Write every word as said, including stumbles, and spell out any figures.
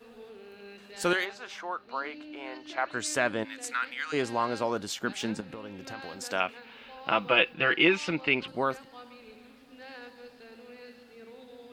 So there is a short break in Chapter seven. It's not nearly as long as all the descriptions of building the temple and stuff. Uh, but there is some things worth